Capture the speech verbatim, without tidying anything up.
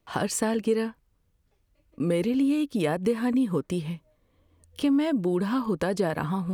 ہر سالگرہ میرے لیے ایک یاد دہانی ہوتی ہے کہ میں بوڑھا ہوتا جا رہا ہوں۔